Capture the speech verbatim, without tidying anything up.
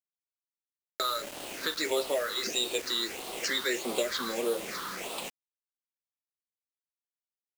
Uh, fifty horsepower A C, fifty three-phase induction motor.